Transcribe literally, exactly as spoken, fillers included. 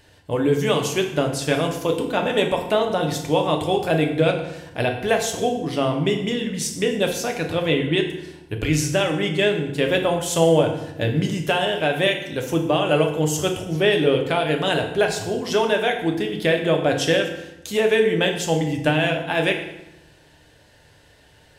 On l'a vu ensuite dans différentes photos quand même importantes dans l'histoire, entre autres anecdotes, à la Place Rouge en mai mille neuf cent quatre-vingt-huit, le président Reagan qui avait donc son euh, militaire avec le football alors qu'on se retrouvait là, carrément à la Place Rouge et on avait à côté Mikhail Gorbatchev qui avait lui-même son militaire avec